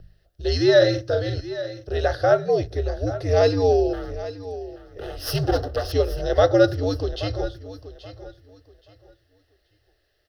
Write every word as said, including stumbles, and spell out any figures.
La idea es también relajarnos y que nos busque algo, algo eh, sin preocupaciones. Además, acordate que voy con chicos.